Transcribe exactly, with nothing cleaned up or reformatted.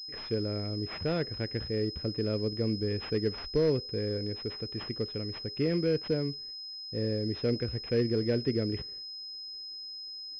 של המשחק, אחר כך התחלתי לעבוד גם בשגב ספורט, אני עושה סטטיסטיקות של המשחקים בעצם, משם ככה קצת התגלגלתי גם